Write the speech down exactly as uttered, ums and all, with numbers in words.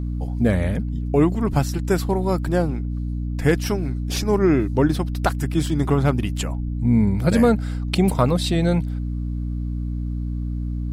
어, 네. 얼굴을 봤을 때 서로가 그냥 대충 신호를 멀리서부터 딱 느낄 수 있는 그런 사람들이 있죠. 음, 하지만 네. 김관호 씨는